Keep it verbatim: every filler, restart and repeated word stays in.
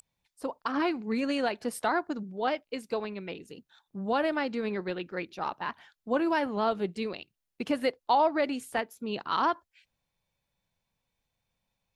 So I really like to start with what is going amazing. What am I doing a really great job at? What do I love doing? Because it already sets me up